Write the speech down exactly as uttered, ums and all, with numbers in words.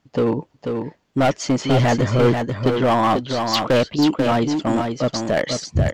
though, though not since he had heard the drawn-out scraping noise from upstairs.